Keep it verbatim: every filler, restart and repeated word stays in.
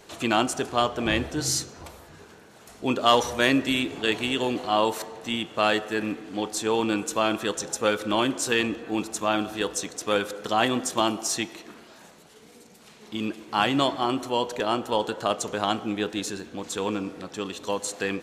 Finanzdepartementes. Und auch wenn die Regierung auf die beiden Motionen zweiundvierzig zwölf neunzehn und zweiundvierzig zwölf dreiundzwanzig in einer Antwort geantwortet hat, so behandeln wir diese Motionen natürlich trotzdem